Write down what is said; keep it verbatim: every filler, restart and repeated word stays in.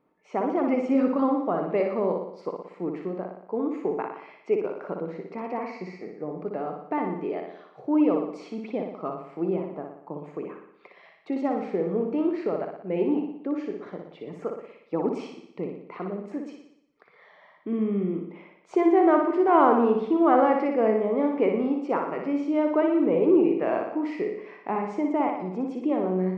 想想这些光环背后所付出的功夫吧，这个可都是扎扎实实，容不得半点忽悠、欺骗和敷衍的功夫呀。就像水木丁说的，美女都是狠角色，尤其对她们自己。嗯，现在呢，不知道你听完了这个娘娘给你讲的这些关于美女的故事啊、呃，现在已经几点了呢？